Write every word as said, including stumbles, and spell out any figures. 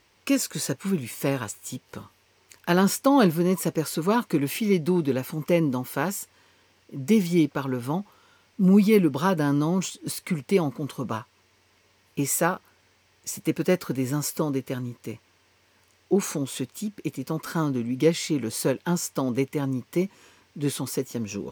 Qu'est-ce que ça pouvait lui faire à ce type ? À l'instant, elle venait de s'apercevoir que le filet d'eau de la fontaine d'en face, dévié par le vent, mouillait le bras d'un ange sculpté en contrebas. Et ça, c'était peut-être des instants d'éternité. Au fond, ce type était en train de lui gâcher le seul instant d'éternité de son septième jour.